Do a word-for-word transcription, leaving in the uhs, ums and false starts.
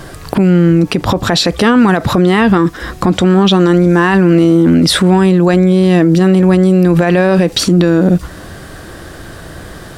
qu'on, qui est propre à chacun. Moi, la première, quand on mange un animal, on est, on est souvent éloigné, bien éloigné de nos valeurs et puis de,